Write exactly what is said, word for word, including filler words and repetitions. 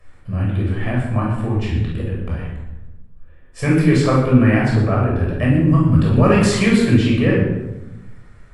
and I'd give half my fortune to get it back. Cynthia's husband may ask about it at any moment, and what excuse can she give?